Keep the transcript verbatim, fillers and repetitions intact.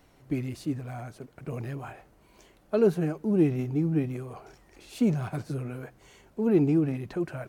ပေတွေရှိသလားဆိုအတော်နေပါတယ်အဲ့လိုဆိုရင်ဥပဒေတွေနည်းဥပဒေတွေကိုရှိလားဆိုတော့လည်းဥပဒေနည်းဥပဒေတွေထုတ်ထား